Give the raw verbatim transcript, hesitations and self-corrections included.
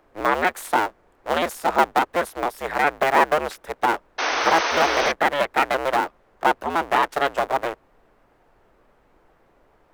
ମାନେକ୍‌ଶା ଉଣେଇଶ ଶହ ବତିଶ ମସିହାରେ ଡେରାଡୁନ୍ ସ୍ଥିତ ଭାରତୀୟ ମିଲିଟାରୀ ଏକାଡେମୀର ପ୍ରଥମ ବ୍ୟାଚ୍‌ରେ ଯୋଗ ଦେଇଥିଲେ।